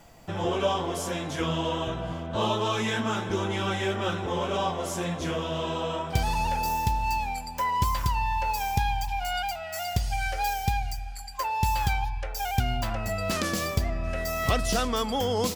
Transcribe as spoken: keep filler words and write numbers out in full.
مولا حسین جان، آقای من، دنیای من، مولا حسین جان. پرچممو